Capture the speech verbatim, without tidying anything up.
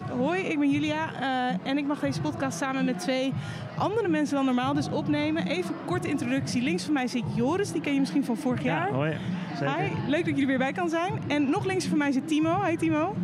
Hoi, ik ben Julia uh, en ik mag deze podcast samen met twee andere mensen dan normaal dus opnemen. Even een korte introductie. Links van mij zit Joris, die ken je misschien van vorig jaar. Ja, hoi. Zeker. Hi, leuk dat je er weer bij kan zijn. En nog links van mij zit Timo. Hi Timo.